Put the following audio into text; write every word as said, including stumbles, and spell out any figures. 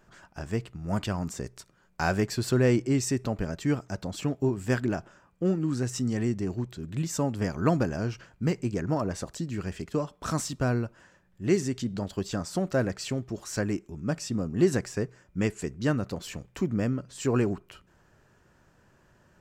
avec moins quarante-sept. Avec ce soleil et ces températures, attention au verglas. On nous a signalé des routes glissantes vers l'emballage, mais également à la sortie du réfectoire principal. Les équipes d'entretien sont à l'action pour saler au maximum les accès, mais faites bien attention tout de même sur les routes.